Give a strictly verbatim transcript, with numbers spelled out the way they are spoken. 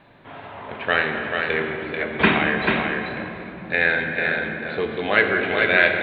of trying to say we have the fires, fires. And, and so, so my version of that